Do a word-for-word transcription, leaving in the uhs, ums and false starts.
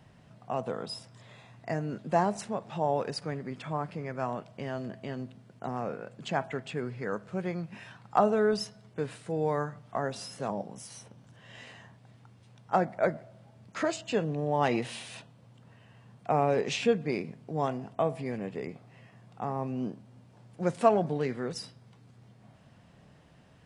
others. And that's what Paul is going to be talking about in, in uh, chapter two here, putting others before ourselves. A, a Christian life uh, should be one of unity um, with fellow believers,